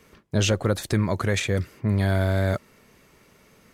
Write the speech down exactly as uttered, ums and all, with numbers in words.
że akurat w tym okresie